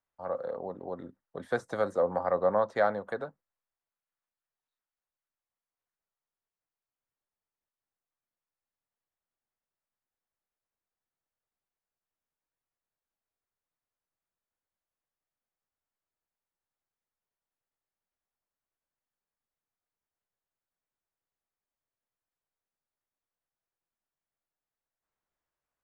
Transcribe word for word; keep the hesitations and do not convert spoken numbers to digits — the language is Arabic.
مهر- وال وال والفستيفالز او المهرجانات يعني وكده.